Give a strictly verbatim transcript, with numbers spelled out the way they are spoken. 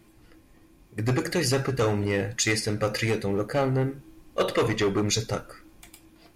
Gdyby ktoś zapytał mnie, czy jestem patriotą lokalnym, odpowiedziałbym, że tak